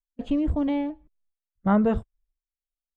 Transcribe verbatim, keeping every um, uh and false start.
کی میخونه؟ من بخونم.